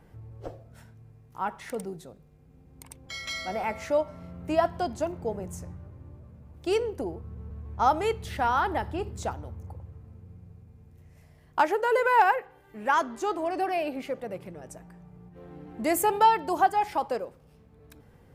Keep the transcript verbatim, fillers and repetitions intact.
আটশো দুজন, মানে একশো তিয়াত্তর জন কমেছে। কিন্তু অমিত শাহ নাকি চাণক্য। আসলে তাহলে এবার রাজ্য ধরে ধরে এই হিসেবটা দেখে নেওয়া যাক। ডিসেম্বর দু হাজার সতেরো